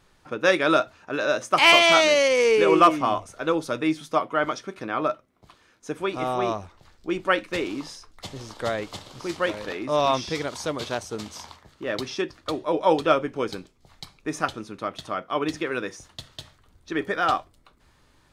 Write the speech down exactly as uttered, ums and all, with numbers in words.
But there you go, look, look stuff starts hey! happening. Little love hearts. And also, these will start growing much quicker now, look. So if we, if oh. we, we break these... This is great. This if we break great. these... Oh, I'm picking up so much essence. Yeah, we should... Oh, oh, oh, no, I've been poisoned. This happens from time to time. Oh, we need to get rid of this. Jimmy, pick that up.